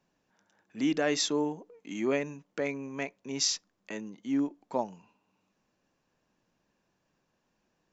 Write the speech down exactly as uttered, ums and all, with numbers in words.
Lee Dai Soh Yuen Peng McNeice and Eu Kong